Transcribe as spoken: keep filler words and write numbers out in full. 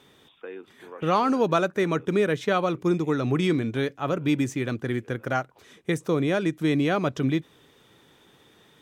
ராணுவ பலத்தை மட்டுமே ரஷ்யாவால் புரிந்து கொள்ள முடியும் என்று அவர் பிபிசியிடம் தெரிவித்திருக்கிறார். எஸ்தோனியா, லித்வேனியா மற்றும்